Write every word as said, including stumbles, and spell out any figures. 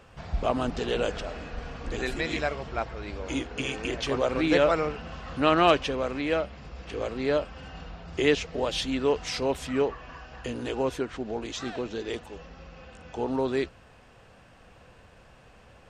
va a mantener a Xavi. Desde el medio y largo plazo, digo. Y, y, y Echevarría, los... no, no, Echevarría, Echevarría es o ha sido socio en negocios futbolísticos de Deco, con lo de